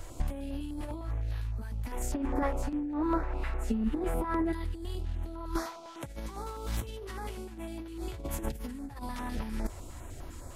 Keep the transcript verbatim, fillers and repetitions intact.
私たちの小さな一歩、大きな夢につながる。